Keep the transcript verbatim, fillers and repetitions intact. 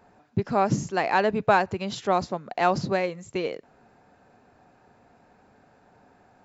because like other people are taking straws from elsewhere instead